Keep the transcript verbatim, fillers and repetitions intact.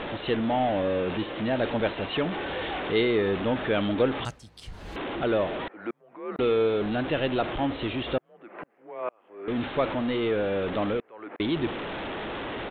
essentiellement euh, destiné à la conversation et euh, donc un mongol pratique. Alors, le mongol, euh, l'intérêt de l'apprendre, c'est justement de pouvoir, euh, une fois qu'on est euh, dans, le, dans le pays, de